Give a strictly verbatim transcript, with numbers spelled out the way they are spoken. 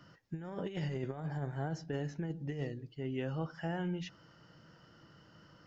نوعی حیوان هم هست به اسم دل که یهو خر میشه